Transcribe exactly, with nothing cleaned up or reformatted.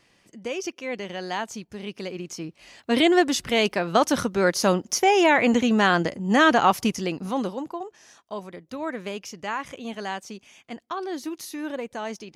Deze keer de Relatieperikelen-editie, waarin we bespreken wat er gebeurt zo'n twee jaar en drie maanden na de aftiteling van de romcom, over de doordeweekse dagen in je relatie en alle zoetzure details die